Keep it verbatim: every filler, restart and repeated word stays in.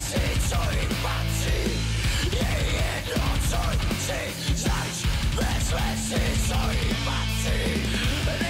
Ci, co im patrzy, jej jedno co chce znać bez łez. Ci, co im patrzy.